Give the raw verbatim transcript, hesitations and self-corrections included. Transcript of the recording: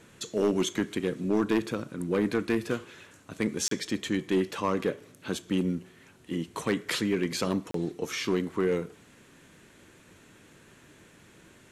It's always good to get more data and wider data. I think the sixty-two day target has been a quite clear example of showing where